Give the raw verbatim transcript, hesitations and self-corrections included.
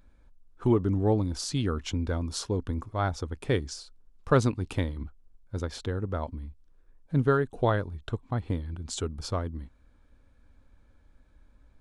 who had been rolling a sea urchin down the sloping glass of a case, presently came, as I stared about me, and very quietly took my hand and stood beside me.